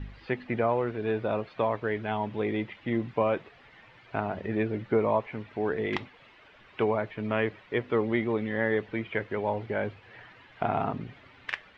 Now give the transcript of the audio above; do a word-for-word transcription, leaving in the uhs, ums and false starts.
sixty dollars. It is out of stock right now on Blade H Q, but uh, it is a good option for a dual action knife. If they're legal in your area, please check your laws, guys. Um,